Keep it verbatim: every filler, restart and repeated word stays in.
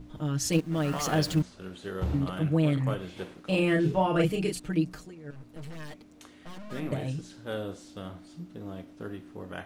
uh, Saint Mike's as to zero, when. And Bob, I think it's pretty clear that. Anyways, this has uh, something like thirty-four vacuums.